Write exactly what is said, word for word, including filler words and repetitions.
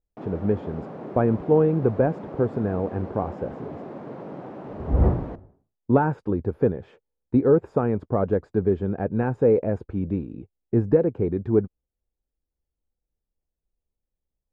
of missions by employing the best personnel and processes. Lastly, to finish, the Earth Science Projects Division at NASA S P D is dedicated to